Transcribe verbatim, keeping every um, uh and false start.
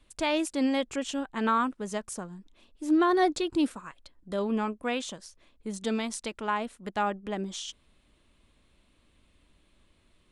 His taste in literature and art was excellent, his manner dignified, though not gracious, his domestic life without blemish.